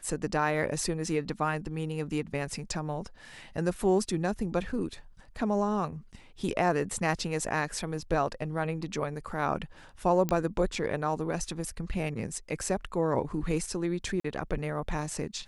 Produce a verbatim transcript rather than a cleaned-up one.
said the dyer, as soon as he had divined the meaning of the advancing tumult, and the fools do nothing but hoot. Come along, he added, snatching his axe from his belt and running to join the crowd, followed by the butcher and all the rest of his companions, except Goro, who hastily retreated up a narrow passage.